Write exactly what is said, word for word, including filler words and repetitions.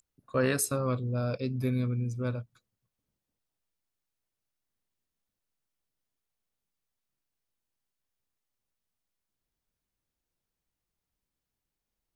كويسة ولا ايه الدنيا بالنسبة لك؟